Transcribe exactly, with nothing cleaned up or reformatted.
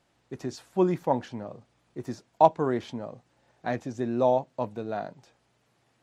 It is fully functional, it is operational, and it is the law of the land.